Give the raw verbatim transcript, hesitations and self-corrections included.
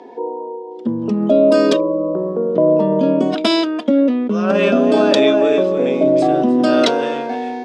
Fly away with me tonight.